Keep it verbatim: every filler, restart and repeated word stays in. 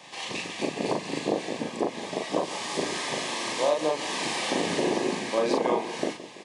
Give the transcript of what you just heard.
Ладно, возьмем.